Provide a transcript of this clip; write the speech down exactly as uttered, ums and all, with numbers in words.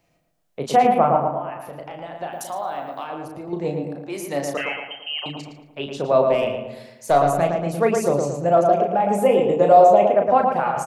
It changed my whole life. And, and at that time, I was building a business where I teach teacher wellbeing. So I was making these resources, and then I was making a magazine, and then I was making a podcast.